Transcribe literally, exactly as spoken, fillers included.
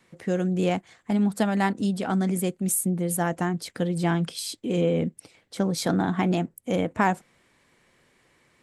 yapıyorum diye. Hani muhtemelen iyice analiz etmişsindir zaten çıkaracağın kişi, e, çalışanı hani e,